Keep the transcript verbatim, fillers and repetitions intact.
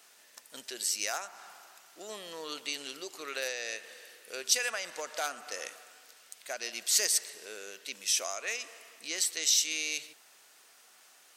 întârzia, unul din lucrurile cele mai importante care lipsesc Timișoarei este și